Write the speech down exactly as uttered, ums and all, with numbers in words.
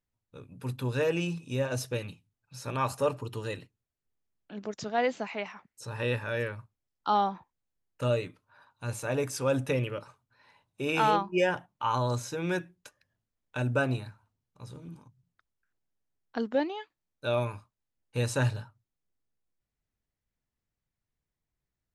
برتغالي يا اسباني، بس انا هختار برتغالي. البرتغالي صحيحة. صحيح، ايوه. اه. طيب، هسألك سؤال تاني بقى. ايه اه. هي عاصمة ألبانيا؟ اظن. ألبانيا. اه، هي سهلة.